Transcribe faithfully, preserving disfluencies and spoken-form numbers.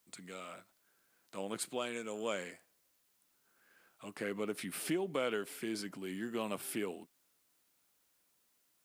to God. Don't explain it away. Okay, but if you feel better physically, you're going to feel